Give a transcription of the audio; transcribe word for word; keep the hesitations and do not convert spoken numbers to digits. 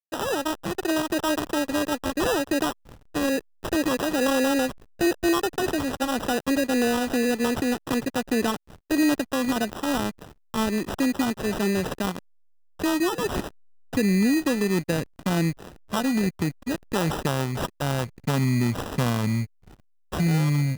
Under the laws, and we had mentioned that contraception got pretty much a full head of hair, um, skin cancers on their scalp. So I want us to move a little bit from how do we protect ourselves uh, from the sun to